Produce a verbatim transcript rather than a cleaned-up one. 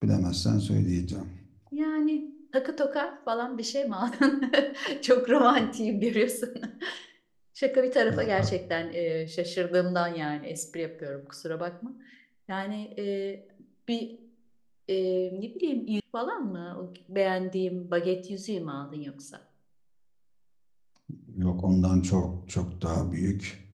Bilemezsen söyleyeceğim. Yani takı toka falan bir şey mi aldın? Çok romantiyim görüyorsun. Şaka bir tarafa, Ya tak, gerçekten e, şaşırdığımdan yani espri yapıyorum, kusura bakma. Yani e, bir e, ne bileyim yüzük falan mı? O beğendiğim baget yüzüğü mü aldın yoksa? yok ondan çok çok daha büyük.